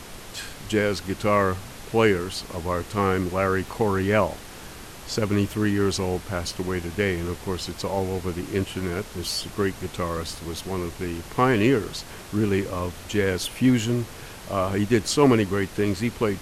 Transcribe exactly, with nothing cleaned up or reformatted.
jazz guitar players of our time, Larry Coryell, seventy-three years old, passed away today, and of course it's all over the internet. This great guitarist was one of the pioneers, really, of jazz fusion. Uh, he did so many great things. He played